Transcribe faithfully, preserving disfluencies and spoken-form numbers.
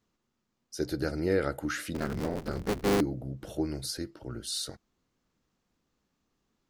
Cette dernière accouche finalement d'un bébé au goût prononcé pour le sang.